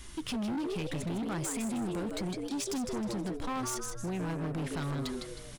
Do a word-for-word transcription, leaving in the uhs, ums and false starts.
Communicate with me by sending a boat to the eastern point of the pass, where I will be found.